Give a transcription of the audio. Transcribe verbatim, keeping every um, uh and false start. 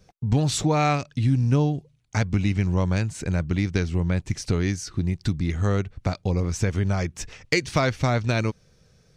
Bonsoir, you know I believe in romance, and I believe there's romantic stories who need to be heard by all of us every night. eight five five nine oh